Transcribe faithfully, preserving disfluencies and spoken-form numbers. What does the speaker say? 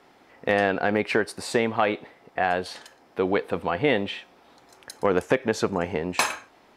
and I make sure it's the same height as the width of my hinge, or the thickness of my hinge.